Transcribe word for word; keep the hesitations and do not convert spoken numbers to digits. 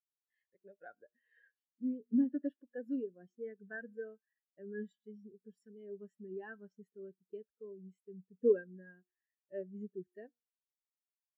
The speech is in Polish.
tak naprawdę. No to też pokazuje właśnie, jak bardzo mężczyźni utożsamiają własne ja właśnie z tą etykietką i z tym tytułem na wizytówce.